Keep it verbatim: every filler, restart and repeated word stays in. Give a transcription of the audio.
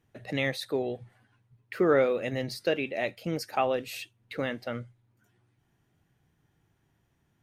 at Pinner School, Truro and then studied at King's College, Taunton.